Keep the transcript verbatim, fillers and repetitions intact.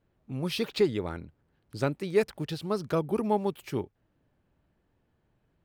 مُشک چھےٚ یوان زن تہ یتھ کُٹھس منٛز گگُر موٚمت چھُ۔